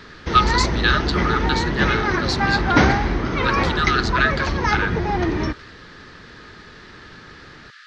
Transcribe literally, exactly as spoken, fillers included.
Els aspirants hauran d'assenyalar la sol·licitud per quina de les branques optaran.